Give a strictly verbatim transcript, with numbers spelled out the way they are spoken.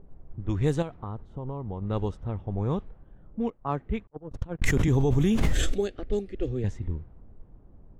দুহেজাৰ আঠ চনৰ মন্দাৱস্থাৰ সময়ত মোৰ আৰ্থিক অৱস্থাৰ ক্ষতি হ'ব বুলি মই আতংকিত হৈ আছিলোঁ।